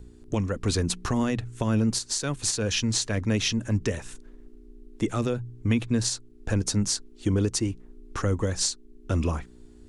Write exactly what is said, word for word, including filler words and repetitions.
One represents pride, violence, self-assertion, stagnation, and death. The other, meekness, penitence, humility, progress, and life.